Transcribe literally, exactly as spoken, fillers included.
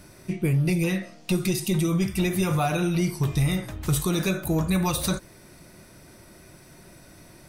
pending है क्योंकि इसके जो भी क्लिप या वायरल लीक होते हैं उसको लेकर कोर्ट ने बहुत सख्त